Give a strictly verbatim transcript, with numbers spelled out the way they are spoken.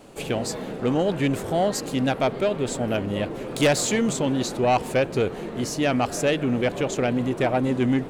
Le monde d'une France qui n'a pas peur de son avenir, qui assume son histoire faite ici à Marseille, d'une ouverture sur la Méditerranée de multiples